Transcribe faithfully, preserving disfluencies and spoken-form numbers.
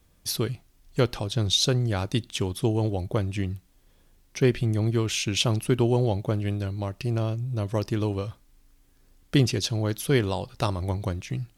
岁要挑战生涯第九座温网冠军，追平拥有史上最多温网冠军的 Martina Navratilova， 并且成为最老的大满贯冠军。